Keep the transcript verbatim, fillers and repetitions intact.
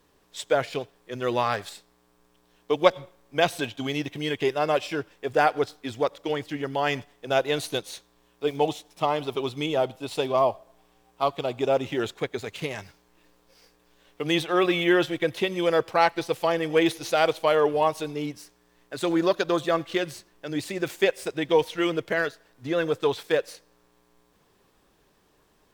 special in their lives. But what message do we need to communicate? And I'm not sure if that was, is what's going through your mind in that instance. I think most times if it was me, I would just say, wow, how can I get out of here as quick as I can? From these early years, we continue in our practice of finding ways to satisfy our wants and needs. And so we look at those young kids and we see the fits that they go through and the parents dealing with those fits.